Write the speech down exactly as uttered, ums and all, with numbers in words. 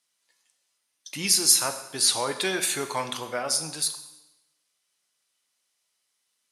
Dieses hat bis heute für kontroversen Diskussionen